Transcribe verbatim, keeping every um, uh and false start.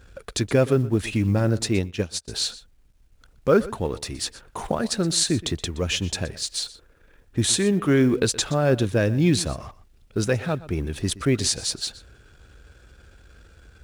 to govern with humanity and justice. Both qualities quite unsuited to Russian tastes, who soon grew as tired of their new Tsar as they had been of his predecessors.